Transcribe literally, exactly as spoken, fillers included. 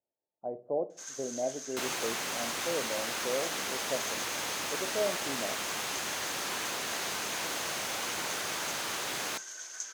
I thought they navigated based on pheromone trails or something, but apparently not.